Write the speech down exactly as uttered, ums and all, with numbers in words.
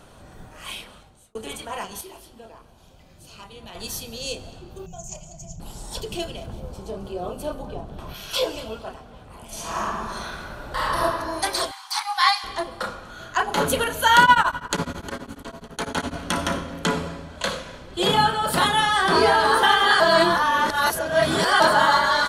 아유, 손들지 말하기 싫었은 거가. 삼 일만 있으면 꿀망살이 혼자서 어떻게 그래. 주정기영, 전복영 하영경 올 거다. 아, 나 다, 다녀가. 아이고, 아이고, 같이 그랬어. 이어도 살아, 이어도 살아, 이어도 살아.